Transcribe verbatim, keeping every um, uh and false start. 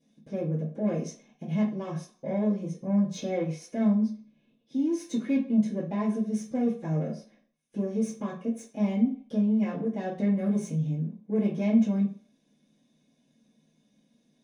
play with the boys, and had lost all his own cherished stones, he used to creep into the bags of his playfellows, fill his pockets, and, getting out without their noticing him, would again join